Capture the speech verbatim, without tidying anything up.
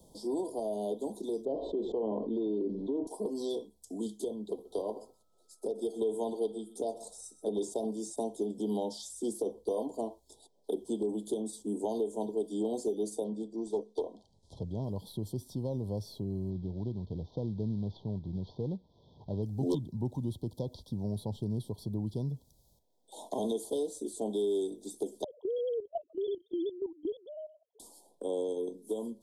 Bonjour, euh, donc les dates, ce sont les deux premiers week-ends d'octobre, c'est-à-dire le vendredi quatre, le samedi cinq et le dimanche six octobre, et puis le week-end suivant, le vendredi onze et le samedi douze octobre. Très bien, alors ce festival va se dérouler donc à la salle d'animation de Neufcelles, avec beaucoup, oui. de, beaucoup de spectacles qui vont s'enchaîner sur ces deux week-ends. En effet, ce sont des, des spectacles euh, d'hommes